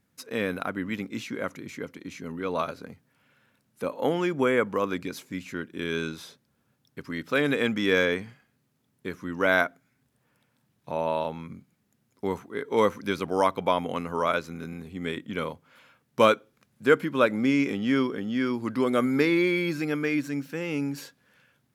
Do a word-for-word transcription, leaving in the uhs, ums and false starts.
And I'd be reading issue after issue after issue and realizing the only way a brother gets featured is if we play in the N B A, if we rap, um, or if, or if there's a Barack Obama on the horizon, then he may, you know. But there are people like me and you and you who are doing amazing, amazing things,